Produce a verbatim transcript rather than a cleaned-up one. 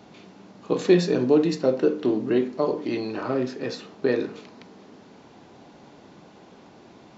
her face and body started to break out in hives as well